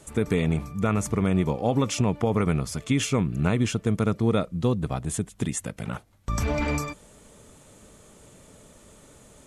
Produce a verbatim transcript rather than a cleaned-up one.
stepeni. Danas promjenjivo oblačno, povremeno sa kišom, najviša temperatura do dvadeset tri stepena.